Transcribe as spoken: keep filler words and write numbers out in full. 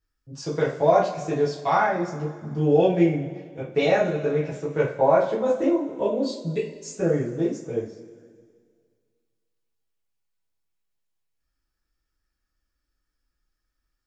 super forte, que seriam os pais, do, do homem eh, pedra também, que é super forte, mas tem alguns bem estranhos, bem estranhos.